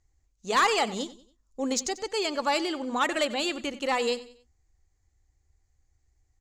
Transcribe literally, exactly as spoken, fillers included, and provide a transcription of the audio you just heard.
யாரையா நீ? உன் இஷ்டத்துக்கு எங்க வயலில் உன் மாடுகளை மேய விட்டிருக்கிறாயே.